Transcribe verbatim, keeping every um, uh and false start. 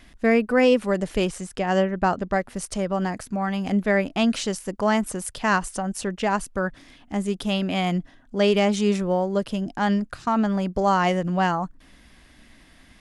Very grave were the faces gathered about the breakfast table next morning, and very anxious the glances cast on Sir Jasper as he came in, late as usual, looking uncommonly blithe and well.